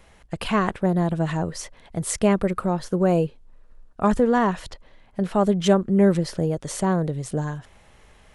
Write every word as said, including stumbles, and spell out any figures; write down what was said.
A cat ran out of a house and scampered across the way. Arthur laughed, and Father jumped nervously at the sound of his laugh.